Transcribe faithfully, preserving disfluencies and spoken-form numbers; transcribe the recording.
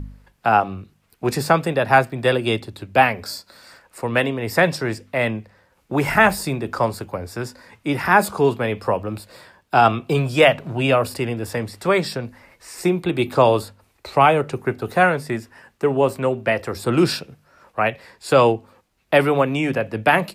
um, which is something that has been delegated to banks for many, many centuries. And we have seen the consequences. It has caused many problems. Um, and yet we are still in the same situation simply because prior to cryptocurrencies, there was no better solution, right? So everyone knew that the banking